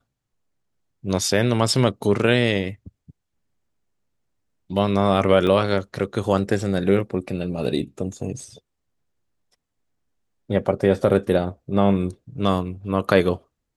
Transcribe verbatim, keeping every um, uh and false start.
No sé, nomás se me ocurre. Bueno, Arbeloa creo que jugó antes en el Liverpool que en el Madrid, entonces. Y aparte ya está retirado. No, no, no caigo.